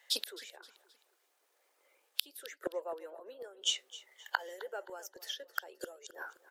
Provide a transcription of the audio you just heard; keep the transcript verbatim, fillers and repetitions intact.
Kicusia. Kicuś próbował ją ominąć, ale ryba była zbyt szybka i groźna.